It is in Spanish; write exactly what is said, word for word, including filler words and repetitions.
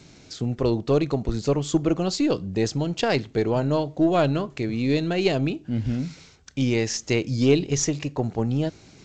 Es un productor y compositor súper conocido, Desmond Child, peruano-cubano, que vive en Miami. Uh-huh. Y, este, y él es el que componía